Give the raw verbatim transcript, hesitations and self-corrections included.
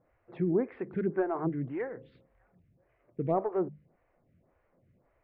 Two weeks, it could have been a hundred years. The Bible doesn't